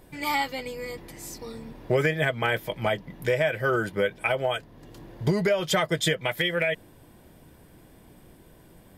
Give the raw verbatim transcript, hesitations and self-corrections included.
Didn't have any at this one. Well, they didn't have my my. They had hers, but I want Bluebell chocolate chip, my favorite item.